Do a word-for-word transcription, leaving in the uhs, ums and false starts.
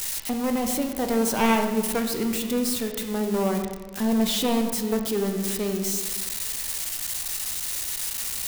And when I think that it was I who first introduced her to my Lord, I am ashamed to look you in the face.